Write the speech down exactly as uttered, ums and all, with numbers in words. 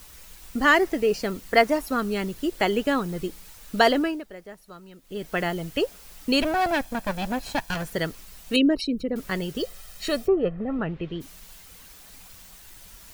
భారతదేశం ప్రజాస్వామ్యానికి తల్లిగా ఉన్నది. బలమైన ప్రజాస్వామ్యం ఏర్పడాలంటే నిర్మాణాత్మక విమర్శ అవసరం. విమర్శించడం అనేది శుద్ధి యజ్ఞం వంటిది.